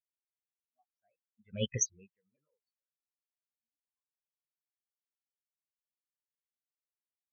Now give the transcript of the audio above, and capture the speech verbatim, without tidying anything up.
Jamaica's major minerals.